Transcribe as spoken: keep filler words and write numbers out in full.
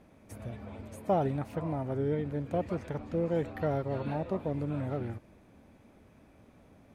Stalin affermava di aver inventato il trattore e il carro armato quando non era vero.